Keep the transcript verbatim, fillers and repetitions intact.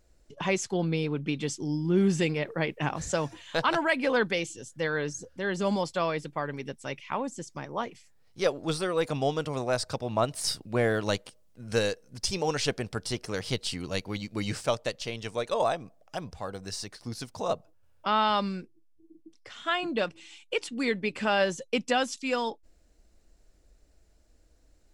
high school me would be just losing it right now. So on a regular basis, there is there is almost always a part of me that's like, how is this my life? Yeah. Was there like a moment over the last couple months where like the, the team ownership in particular hit you, like where you where you felt that change of like, oh, I'm I'm part of this exclusive club? Um, kind of. It's weird because it does feel